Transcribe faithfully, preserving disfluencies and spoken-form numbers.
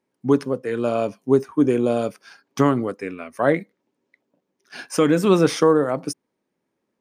with what they love, with who they love, doing what they love, right? So this was a shorter episode.